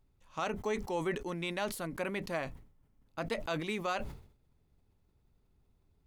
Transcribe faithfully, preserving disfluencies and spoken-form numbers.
ਹਰ ਕੋਈ ਕੋਵਿਡ ਉੱਨੀ ਨਾਲ ਸੰਕਰਮਿਤ ਹੈ ਅਤੇ ਅਗਲੀ ਵਾਰ